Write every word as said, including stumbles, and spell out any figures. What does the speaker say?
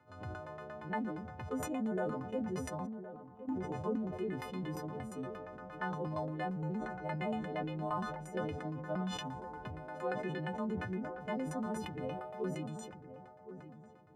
Manon, océanologue en quête de sens, pour remonter le fil de son passé. Un roman où l'amour, la mer et la mémoire se répondent comme un chant. Toi que je n'attendais plus, d'Alessandra Sublet, aux éditions.